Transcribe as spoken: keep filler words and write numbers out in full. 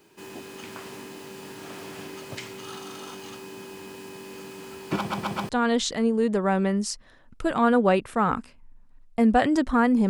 Astonished and elude the Romans, put on a white frock, and buttoned upon him